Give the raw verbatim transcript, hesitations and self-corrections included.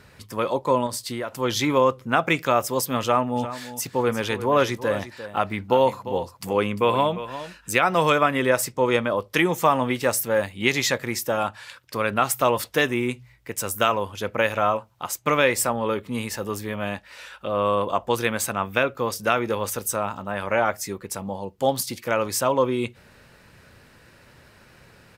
tvoje okolnosti a tvoj život. Napríklad z ôsmeho žalmu si povieme, že je dôležité, aby Boh bol tvojím Bohom. Z Jánovho evanjelia si povieme o triumfálnom víťazstve Ježiša Krista, ktoré nastalo vtedy, keď sa zdalo, že prehral. A z prvej Samuelovej knihy sa dozvieme uh, a pozrieme sa na veľkosť Dávidovho srdca a na jeho reakciu, keď sa mohol pomstiť kráľovi Saulovi.